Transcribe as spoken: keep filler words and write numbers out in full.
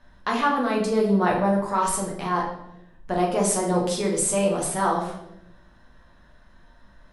I have an idea you might run across him at, but I guess I don't care to say myself.